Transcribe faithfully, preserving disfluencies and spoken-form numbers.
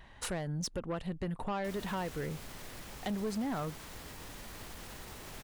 friends but what had been acquired at Highbury, and was now